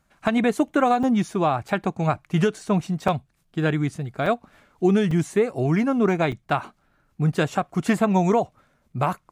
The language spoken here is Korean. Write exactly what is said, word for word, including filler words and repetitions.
한 입에 쏙 들어가는 뉴스와 찰떡궁합, 디저트송 신청 기다리고 있으니까요. 오늘 뉴스에 어울리는 노래가 있다. 문자 샵 구칠삼공으로 막